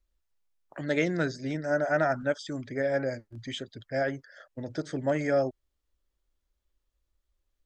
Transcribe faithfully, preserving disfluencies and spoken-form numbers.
كنا جايين نازلين، انا انا عن نفسي قمت جاي قالع التيشيرت بتاعي ونطيت في الميه.